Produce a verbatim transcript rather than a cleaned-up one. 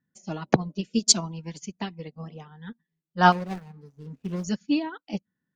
presso la Pontificia Università Gregoriana, laureandosi in filosofia e